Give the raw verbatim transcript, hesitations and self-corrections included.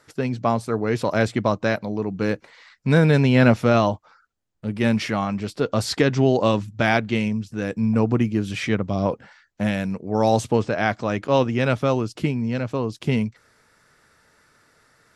things bounce their way. So I'll ask you about that in a little bit. And then in the N F L, again, Sean, just a, a schedule of bad games that nobody gives a shit about. And we're all supposed to act like, oh, the N F L is king. The N F L is king.